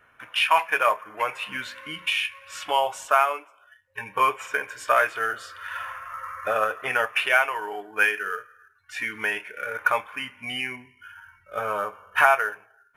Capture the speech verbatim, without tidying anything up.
to chop it up. We want to use each small sound in both synthesizers uh, in our piano roll later to make a complete new uh, pattern